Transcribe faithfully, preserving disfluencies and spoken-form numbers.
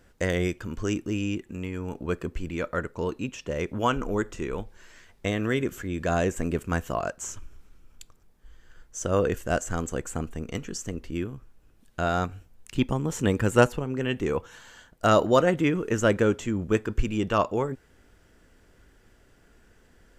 a completely new Wikipedia article each day, one or two, and read it for you guys and give my thoughts. So if that sounds like something interesting to you, uh, keep on listening, because that's what I'm going to do. Uh, what I do is I go to wikipedia dot org.